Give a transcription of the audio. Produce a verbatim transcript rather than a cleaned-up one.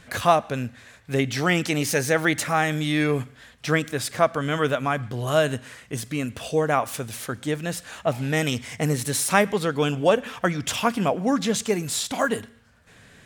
cup and they drink. And he says, every time you drink this cup, remember that my blood is being poured out for the forgiveness of many. And his disciples are going, what are you talking about? We're just getting started.